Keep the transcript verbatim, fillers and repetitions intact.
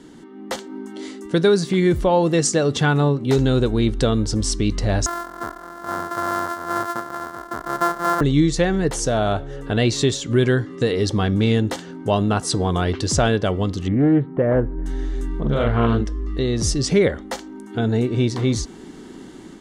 For those of you who follow this little channel, you'll know that we've done some speed tests. I'm going to use him. It's uh, an Asus router that is my main one. That's the one I decided I wanted to use. Des, on the other hand, is is here, and he, he's he's